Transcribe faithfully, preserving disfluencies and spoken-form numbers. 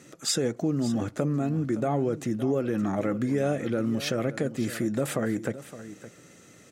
سيكون مهتما بدعوة دول عربية إلى المشاركة في دفع